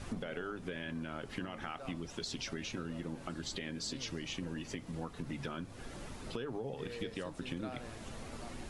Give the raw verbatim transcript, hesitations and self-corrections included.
better, then uh, if you're not happy with the situation or you don't understand the situation or you think more can be done, play a role if you get the opportunity.